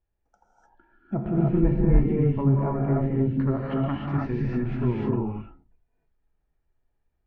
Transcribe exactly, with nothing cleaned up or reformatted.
A police investigation follows allegations of corrupt practices and fraud.